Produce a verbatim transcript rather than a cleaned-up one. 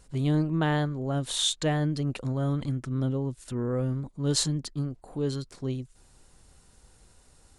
The young man, left standing alone in the middle of the room, listened inquisitively.